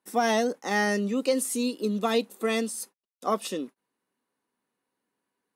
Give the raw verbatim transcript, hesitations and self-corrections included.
file and you can see invite friends option.